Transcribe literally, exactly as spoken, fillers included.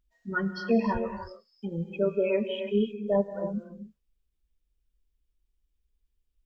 Monster House in Kildare Street, Dublin.